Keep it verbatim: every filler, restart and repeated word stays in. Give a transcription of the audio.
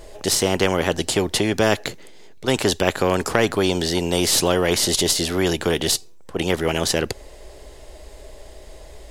to Sandown where he had the Kill two back. Blinkers back on. Craig Williams in these slow races just is really good at just putting everyone else out of